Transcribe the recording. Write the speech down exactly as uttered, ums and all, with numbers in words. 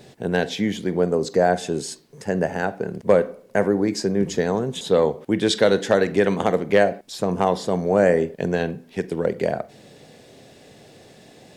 And that's usually when those gashes tend to happen. But every week's a new challenge. So we just got to try to get them out of a gap somehow, some way, and then hit the right gap.